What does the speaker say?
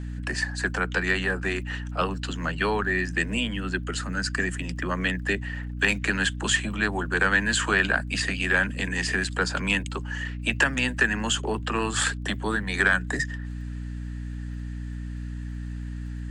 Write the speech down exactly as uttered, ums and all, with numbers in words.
Se trataría ya de adultos mayores, de niños, de personas que definitivamente ven que no es posible volver a Venezuela y seguirán en ese desplazamiento. Y también tenemos otros tipos de migrantes